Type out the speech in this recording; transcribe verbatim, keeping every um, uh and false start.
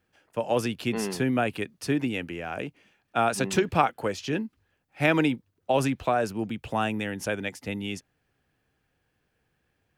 for Aussie kids mm. to make it to the N B A. Uh, so mm. two-part question. How many Aussie players will be playing there in, say, the next ten years?